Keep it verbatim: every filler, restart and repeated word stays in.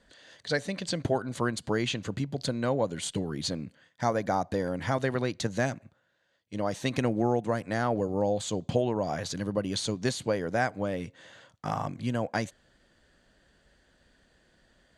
Because I think it's important for inspiration for people to know other stories and how they got there and how they relate to them. You know, I think in a world right now where we're all so polarized and everybody is so this way or that way, um, you know, I